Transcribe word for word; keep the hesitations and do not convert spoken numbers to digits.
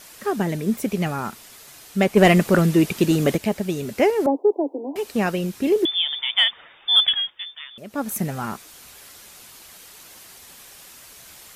කා බලමින් සිටිනවා. මැතිවරණ පොරොන්දු ඉටු කිරීමට කැපවීමට වැසිපැතින හැකියාවෙන් පිළිබිඹු පවසනවා.